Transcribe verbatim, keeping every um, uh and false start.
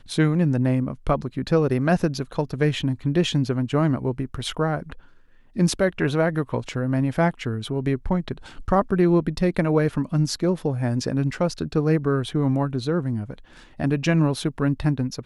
Soon, in the name of public utility, methods of cultivation and conditions of enjoyment will be prescribed. Inspectors of agriculture and manufacturers will be appointed. Property will be taken away from unskillful hands and entrusted to laborers who are more deserving of it, and a general superintendence of